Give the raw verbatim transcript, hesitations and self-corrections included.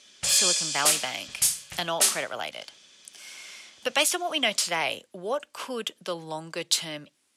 Silicon Valley Bank, and all credit related. But based on what we know today, what could the longer term